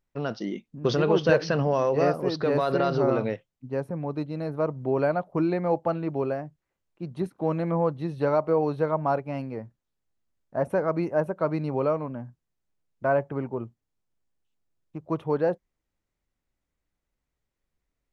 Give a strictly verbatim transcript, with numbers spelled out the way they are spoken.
करना चाहिए, कुछ ना देखो कुछ तो ज, एक्शन हुआ होगा, जैसे उसके बाद जैसे राजू हाँ, बोलेंगे। जैसे मोदी जी ने इस बार बोला है ना, खुले में ओपनली बोला है कि जिस कोने में हो, जिस जगह पे हो, उस जगह मार के आएंगे। ऐसा कभी ऐसा कभी नहीं बोला उन्होंने, डायरेक्ट बिल्कुल, कि कुछ हो जाए।